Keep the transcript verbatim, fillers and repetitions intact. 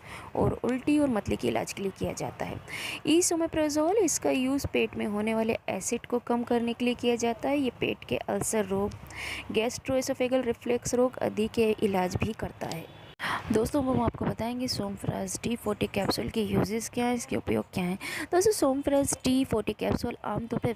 और उल्टी और मतली के इलाज के लिए किया जाता है। इसोमेप्राज़ोल इसका यूज़ पेट में होने वाले एसिड को कम करने के लिए किया जाता है। ये पेट के अल्सर रोग, गैस्ट्रोएसोफेगल रिफ्लक्स रोग आदि के इलाज भी करता है। दोस्तों हम आपको बताएंगे सोमफ्राज़ टी फोर्टी कैप्सूल के यूजेस क्या है, इसके उपयोग क्या हैं। दोस्तों सोमफ्राज़ टी फोर्टी कैप्सूल आमतौर पर